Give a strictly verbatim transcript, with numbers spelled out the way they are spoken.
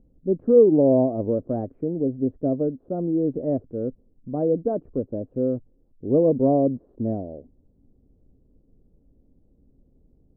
The true law of refraction was discovered some years after by a Dutch professor, Willebrord Snell.